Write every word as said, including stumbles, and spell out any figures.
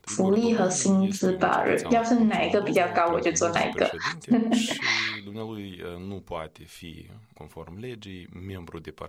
福利和薪资吧，要是哪一个比较高，我就做哪一个。